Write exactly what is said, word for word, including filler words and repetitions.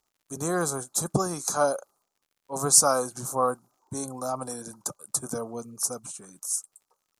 Veneers are typically cut oversize before being laminated into their wooden substrates.